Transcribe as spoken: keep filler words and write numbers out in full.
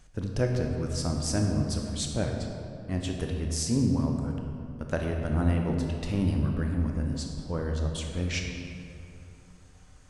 The detective, with some semblance of respect, answered that he had seen Wellgood, but that he had been unable to detain him or bring him within his employer's observation.